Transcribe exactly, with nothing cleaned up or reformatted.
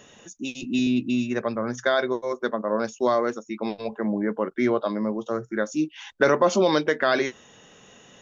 y, y, y de pantalones cargos, de pantalones suaves, así como que muy deportivo. También me gusta vestir así. De ropa sumamente cálida,